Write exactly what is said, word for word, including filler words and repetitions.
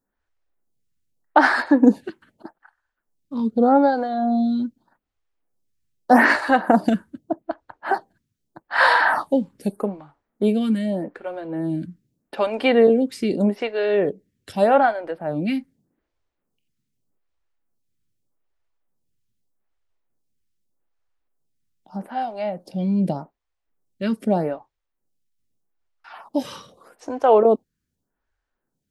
어, 그러면은, 어, 잠깐만. 이거는, 그러면은, 전기를 혹시 음식을 가열하는 데 사용해? 아, 사용해. 정답. 에어프라이어. 어, 진짜 어려웠,